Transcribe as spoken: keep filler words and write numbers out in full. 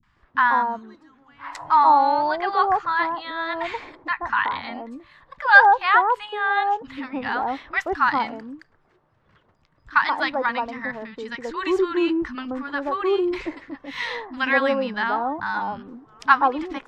Um, oh, look at a little cotton. Not cotton. Look at a little Catsian. There we go. Where's Cotton? Cotton's like running to her food. She's like, swooty, swooty, coming for the foodie. Literally me though. Um, oh, we need to fix